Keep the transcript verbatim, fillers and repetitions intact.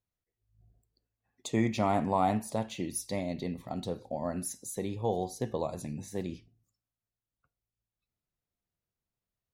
Two giant lion statues stand in front of Oran's City Hall symbolizing the city.